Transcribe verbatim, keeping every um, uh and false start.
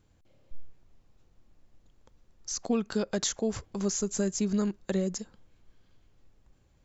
сколько очков в ассоциативном ряде